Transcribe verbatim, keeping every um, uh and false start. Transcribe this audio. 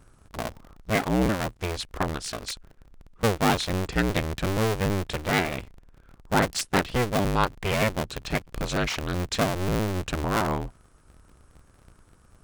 Well, the owner of these premises, who was intending to move in today, writes that he will not be able to take possession until noon tomorrow.